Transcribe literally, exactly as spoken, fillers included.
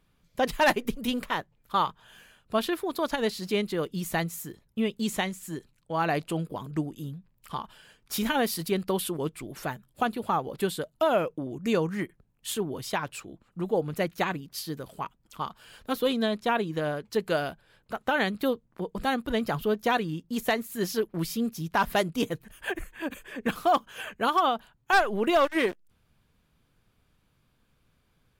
大家来听听看哈。宝师傅做菜的时间只有一三四，因为一三四我要来中广录音，好，其他的时间都是我煮饭。换句话，我就是二五六日是我下厨，如果我们在家里吃的话，好，那所以呢，家里的这个当当然就我我当然不能讲说家里一三四是五星级大饭店，然后然后二五六日